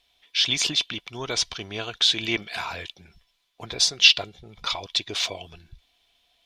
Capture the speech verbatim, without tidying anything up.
Schließlich blieb nur das primäre Xylem erhalten und es entstanden krautige Formen.